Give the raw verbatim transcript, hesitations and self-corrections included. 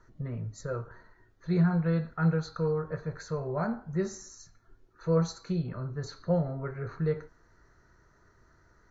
name. So three hundred underscore F X O one, this first key on this phone will reflect